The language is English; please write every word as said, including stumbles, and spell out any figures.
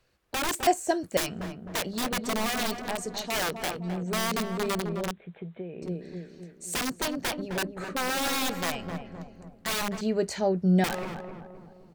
Or is there something that you were denied as a child that you really, really wanted to do? Something that you were craving and you were told no?